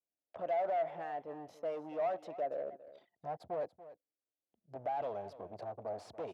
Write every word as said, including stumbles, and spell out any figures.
put out our hand and say we are together. That's what the battle is, what we talk about is space.